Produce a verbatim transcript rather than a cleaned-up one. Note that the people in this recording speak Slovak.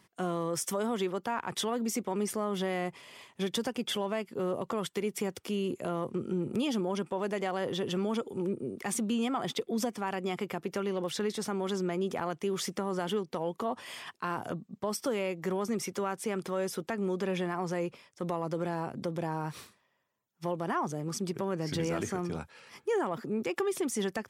z tvojho života a človek by si pomyslel, že, že čo taký človek okolo štyridsiatky nie, že môže povedať, ale že, že môže, asi by nemal ešte uzatvárať nejaké kapitoly, lebo všeličo sa môže zmeniť, ale ty už si toho zažil toľko a postoje k rôznym situáciám tvoje sú tak múdre, že naozaj to bola dobrá, dobrá voľba. Naozaj, musím ti povedať, si že ja som... Nezaloch... Myslím si, že tak